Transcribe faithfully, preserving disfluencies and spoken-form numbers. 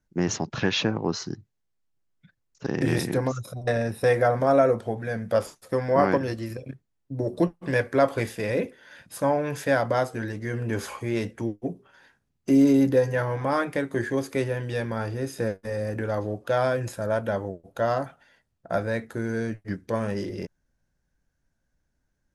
mais ils sont très chers aussi. C'est, Justement, c'est c'est également là le problème parce que moi, ouais, comme je disais, beaucoup de mes plats préférés sont faits à base de légumes, de fruits et tout. Et dernièrement, quelque chose que j'aime bien manger, c'est de l'avocat, une salade d'avocat avec euh, du pain et